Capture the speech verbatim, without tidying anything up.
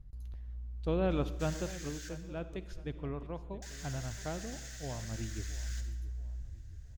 Todas las plantas producen látex de color rojo, anaranjado o amarillo.